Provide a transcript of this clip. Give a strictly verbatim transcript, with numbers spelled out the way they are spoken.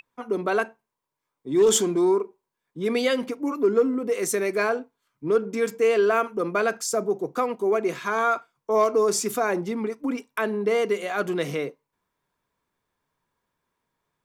ɗo Balak, Youssou Ndour yimiyanke ɓurɗo lollude e Sénégal noddirte lamɗo Balak sabu ko kanko waɗi haa oɗo sifa jimri ɓuri andede e aduna he.